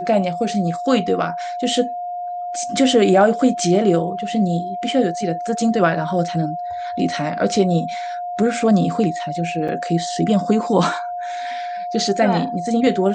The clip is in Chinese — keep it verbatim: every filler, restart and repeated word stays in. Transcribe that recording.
概念，或者是你会，对吧？就是就是也要会节流，就是你必须要有自己的资金，对吧？然后才能理财，而且你不是说你会理财就是可以随便挥霍，就是在你对。你资金越多